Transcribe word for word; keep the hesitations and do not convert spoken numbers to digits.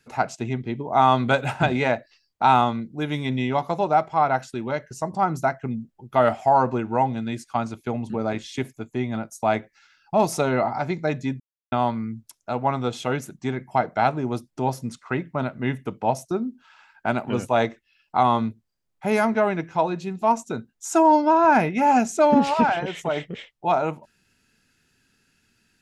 attached to him, people. Um, but uh, yeah, um, living in New York, I thought that part actually worked, because sometimes that can go horribly wrong in these kinds of films where they shift the thing and it's like, oh, so I think they did um uh, one of the shows that did it quite badly was Dawson's Creek when it moved to Boston, and it was yeah. like, um, hey, I'm going to college in Boston. So am I. Yeah, so am I. It's like, what?